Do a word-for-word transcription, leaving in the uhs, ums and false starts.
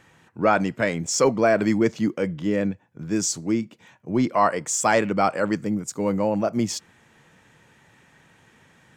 Rodney Payne, so glad to be with you again this week. We are excited about everything that's going on. Let me